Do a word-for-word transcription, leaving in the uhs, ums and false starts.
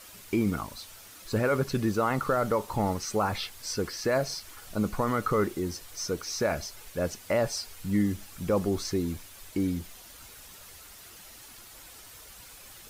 emails. So head over to designcrowd.com slash success and the promo code is success. That's S U C C E.